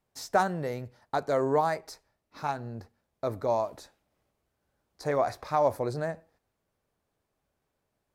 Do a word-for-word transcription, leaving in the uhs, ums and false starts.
standing at the right hand of God. Tell you what, it's powerful, isn't it?